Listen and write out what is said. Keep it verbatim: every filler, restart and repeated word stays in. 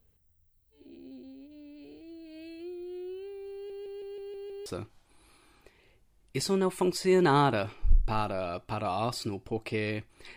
Isso não funciona para, para Arsenal, porque